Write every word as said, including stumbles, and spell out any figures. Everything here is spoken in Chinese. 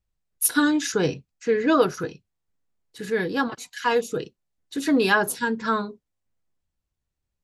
掺水是热水，就是要么是开水，就是你要掺汤。